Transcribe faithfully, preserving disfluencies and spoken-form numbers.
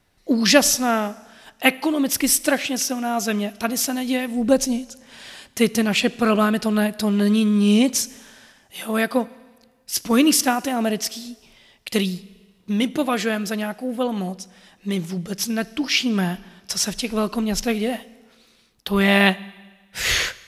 Úžasná, ekonomicky strašně silná země. Tady se neděje vůbec nic. Ty, ty naše problémy, to, ne, to není nic. Jo, jako Spojený státy americký, který my považujeme za nějakou velmoc, my vůbec netušíme, co se v těch velkoměstech děje. To je